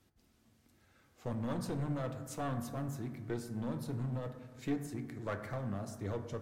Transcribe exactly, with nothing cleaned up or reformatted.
Von neunzehnhundertzweiundzwanzig bis neunzehnhundertvierzig war Kaunas die Hauptstadt